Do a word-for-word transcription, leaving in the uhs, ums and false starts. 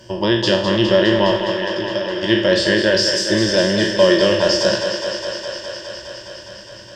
آقای جهانی برای موفقیت فراگیر بشری در سیستم زمینی پایدار هستند.